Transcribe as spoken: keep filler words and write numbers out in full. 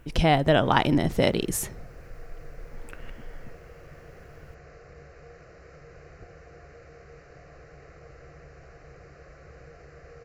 care that are like in their thirties?